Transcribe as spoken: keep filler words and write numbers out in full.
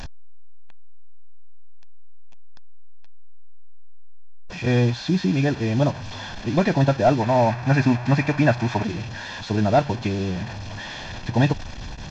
Eh, sí, sí, Miguel, eh, bueno, igual que comentarte algo, no, no sé, su- no sé qué opinas tú sobre, sobre nadar, porque te comento